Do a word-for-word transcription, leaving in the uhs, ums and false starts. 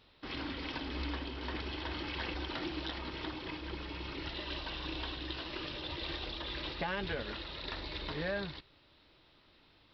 Gander. Yeah.